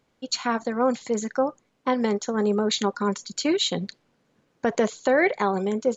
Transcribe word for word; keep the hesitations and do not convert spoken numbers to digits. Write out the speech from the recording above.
each have their own physical and mental and emotional constitution. But the third element is